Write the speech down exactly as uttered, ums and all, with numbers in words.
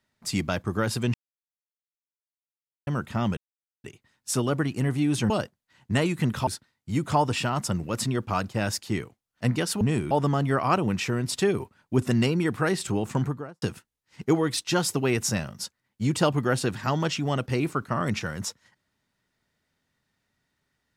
To you by Progressive Insurance. Comedy, celebrity interviews, or what? Now you can call. You call the shots on what's in your podcast queue. And guess what? New. Call them on your auto insurance too, with the Name Your Price tool from Progressive. It works just the way it sounds. You tell Progressive how much you want to pay for car insurance.